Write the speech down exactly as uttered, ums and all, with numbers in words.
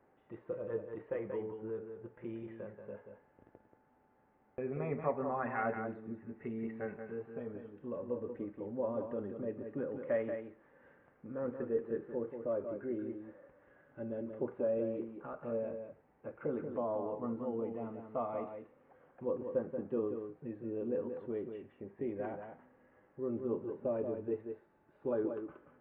dis uh, disables the, the P E sensor. So the main problem I had was with the P E sensor, same as a lot of other people. And what I've done is made this little case, mounted it at forty-five degrees, and then put a, a acrylic bar that runs all the way down the side. What the sensor does is with a little switch, you can see that, runs up the side of this slope